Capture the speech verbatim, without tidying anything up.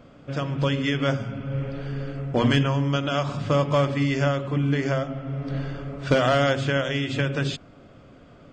طيبة ومنهم من أخفق فيها كلها فعاش عيشة